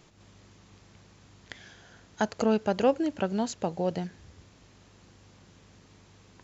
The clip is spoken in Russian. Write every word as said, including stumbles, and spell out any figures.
открой подробный прогноз погоды